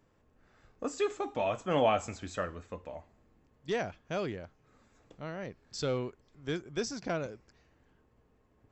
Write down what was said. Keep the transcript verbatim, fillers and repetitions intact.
Let's do football. It's been a while since we started with football. Yeah, hell yeah. All right. So this this is kind of